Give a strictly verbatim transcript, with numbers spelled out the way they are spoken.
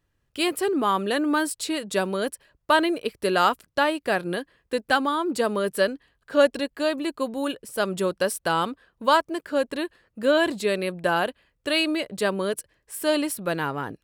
کینٛژن معاملن منٛز چھِ جمٲژ پنٕنۍ اختلاف طے کرنہٕ تہٕ تمام جمٲژن خٲطرٕ قٲبلِ قبوٗل سمجھوتس تام واتنہٕ خٲطرٕ غٲر جٲنِبدار ترٛیٚیِمہِ جمٲژ ثٲلِس بناوان۔